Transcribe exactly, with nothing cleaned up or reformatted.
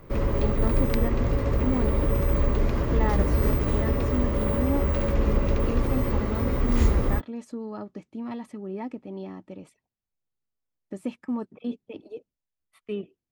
Entonces durante un año, claro, su- durante su matrimonio, eh, él se encargó de como darle su autoestima a la seguridad que tenía Teresa. Entonces es como triste y sí.